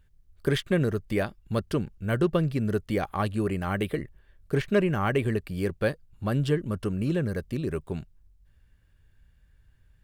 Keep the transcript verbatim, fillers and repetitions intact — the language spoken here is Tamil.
கிருஷ்ண நிருத்யா மற்றும் நடுபங்கி நிருத்யா ஆகியோரின் ஆடைகள் கிருஷ்ணரின் ஆடைகளுக்கு ஏற்ப மஞ்சள் மற்றும் நீல நிறத்தில் இருக்கும்.